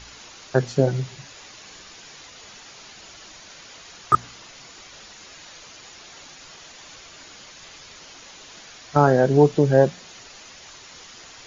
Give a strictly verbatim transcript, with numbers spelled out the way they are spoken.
अच्छा। हाँ यार वो तो है।